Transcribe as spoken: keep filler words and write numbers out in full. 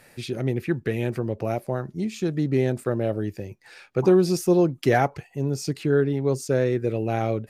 You should, I mean, if you're banned from a platform, you should be banned from everything. But there was this little gap in the security, we'll say, that allowed